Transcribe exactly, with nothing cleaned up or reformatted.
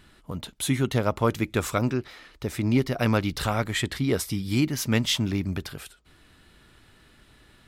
Und Psychotherapeut Viktor Frankl definierte einmal die tragische Trias, die jedes Menschenleben betrifft.